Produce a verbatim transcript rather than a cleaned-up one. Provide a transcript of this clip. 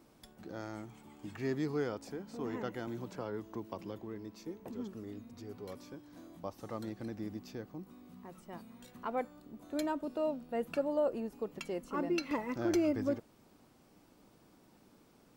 Gravy হয়ে আছে, so এটাকে আমি হচ্ছে আর একটু পাতলা করে নিচ্ছি, জাস্ট মিল্ক যেহেতু আছে। পাস্তাটা আমি এখানে দিয়ে দিচ্ছি এখন। আচ্ছা, আবার তুই না পুতো ভেজিটেবলও ইউজ করতে চেয়েছিলেন? আমি হ্যাঁ, এখন